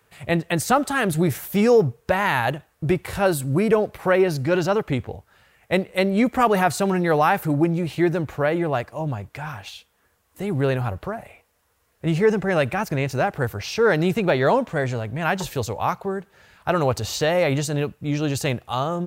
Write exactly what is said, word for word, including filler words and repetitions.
And, and sometimes we feel bad because we don't pray as good as other people. And, and you probably have someone in your life who, when you hear them pray, you're like, oh my gosh, they really know how to pray. And you hear them pray, like, God's going to answer that prayer for sure. And then you think about your own prayers, you're like, man, I just feel so awkward. I don't know what to say. I just end up usually just saying um